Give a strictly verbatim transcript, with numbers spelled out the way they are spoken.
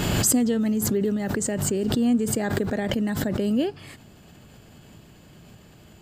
हैं जो मैंने इस वीडियो में आपके साथ शेयर किए हैं, जिससे आपके पराठे ना फटेंगे।